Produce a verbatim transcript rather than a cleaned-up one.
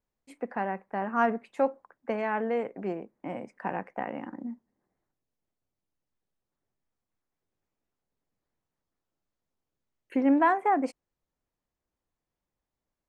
bir karakter. Hâlbuki çok değerli bir, eee, karakter yani. Filmden ziyade